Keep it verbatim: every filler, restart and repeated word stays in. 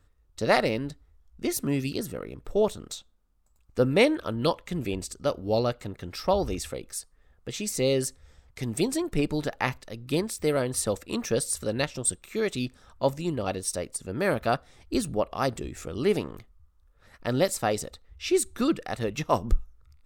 To that end, this movie is very important. The men are not convinced that Waller can control these freaks, but she says, convincing people to act against their own self-interests for the national security of the United States of America is what I do for a living. And let's face it, she's good at her job.